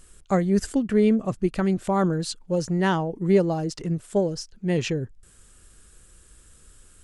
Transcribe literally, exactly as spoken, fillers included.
Our youthful dream of becoming farmers was now realized in fullest measure.